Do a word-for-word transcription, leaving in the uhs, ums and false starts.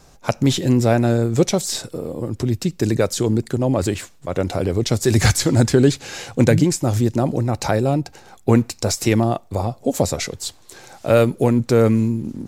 hat mich in seine Wirtschafts- und Politikdelegation mitgenommen. Also ich war dann Teil der Wirtschaftsdelegation natürlich. Und da ging es nach Vietnam und nach Thailand. Und das Thema war Hochwasserschutz. Ähm, und ähm,